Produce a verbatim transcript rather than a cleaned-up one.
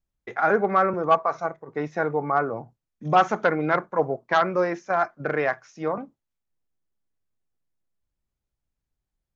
algo malo me va a pasar porque hice algo malo. Vas a terminar provocando esa reacción